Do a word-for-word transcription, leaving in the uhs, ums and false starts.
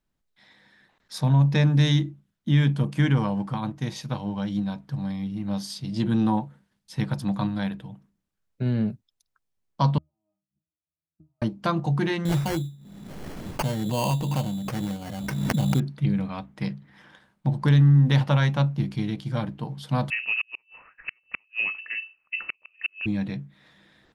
その点で言うと、給料は僕は安定してた方がいいなって思いますし、自分の生活も考えると。うん。あと、一旦国連に入っちゃえば、後からのキャリアが楽楽っていうのがあって、まあ国連で働いたっていう経歴があると、その後分野で